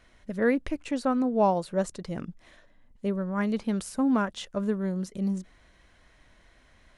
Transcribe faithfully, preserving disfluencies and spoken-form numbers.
The very pictures on the walls rested him. They reminded him so much of the rooms in his